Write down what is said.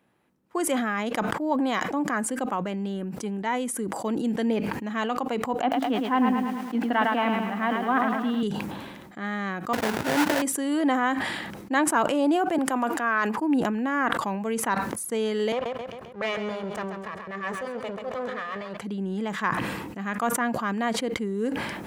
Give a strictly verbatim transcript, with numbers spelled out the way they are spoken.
ผู้เสียหายกับพวกเนี่ยต้องการซื้อกระเป๋าแบรนด์เนมจึงได้สืบค้นอินเทอร์เน็ตนะคะแล้วก็ไปพบแอปพลิเคชัน Instagram นะคะหรือว่า ไอ จี อ่าก็ไปเพิ่มไปซื้อนะคะนางสาวเอนี่ก็เป็นกรรมการผู้มีอำนาจของบริษัทเซเลบแบรนด์เนมจำกัดนะคะซึ่งเป็นผู้ต้องหาในคดีนี้แหละค่ะนะคะก็สร้างความน่าเชื่อถือ